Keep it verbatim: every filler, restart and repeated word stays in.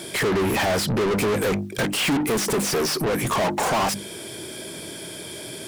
Security has been looking at acute instances, what you call cross